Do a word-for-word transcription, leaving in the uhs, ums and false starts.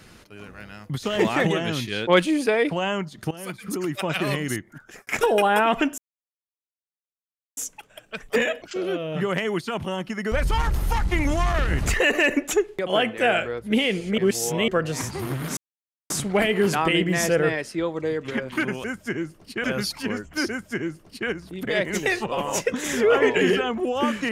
I'll tell you that right now. Besides well, clowns. Shit. What'd you say? Clowns. Clowns Besides really clowns. fucking hate it. Clowns. Uh, you go, hey, what's up, honky? They go, that's our fucking word. I like that. There, me and me with Snape are just Swagger's nah, babysitter. Nash, Nash, he over there, bro. This is just, just this is just painful. I'm walking.